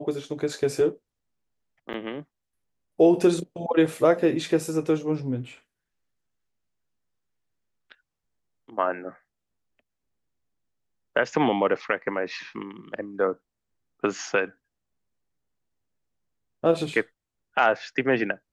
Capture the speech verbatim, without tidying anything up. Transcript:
coisas que não queres esquecer, Uhum. ou teres uma memória fraca e esqueces até os bons momentos. Mano, esta memória fraca é mais. hum, É melhor. Para ser sério. Achas? Que- Acho, tipo, imagina.